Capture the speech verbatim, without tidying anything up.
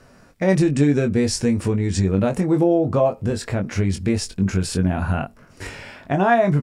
and to do the best thing for New Zealand. I think we've all got this country's best interests in our heart. And I am